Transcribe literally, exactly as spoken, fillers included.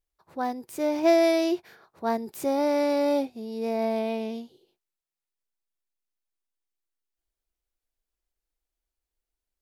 One day, one day.